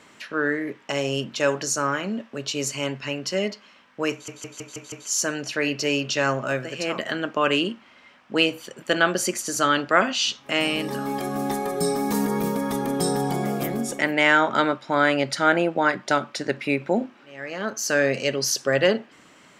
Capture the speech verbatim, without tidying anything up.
through a gel design, which is hand painted with some three D gel over the, the head top. And the body with the number six design brush, and and now I'm applying a tiny white dot to the pupil area so it'll spread it.